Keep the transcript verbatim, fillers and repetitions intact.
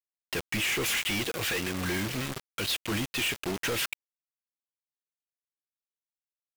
Der Bischof steht auf einem Löwen als politische Botschaft